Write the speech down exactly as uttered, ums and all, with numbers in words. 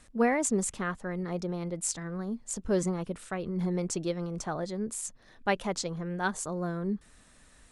"Where is Miss Catherine?" I demanded sternly, supposing I could frighten him into giving intelligence by catching him thus alone.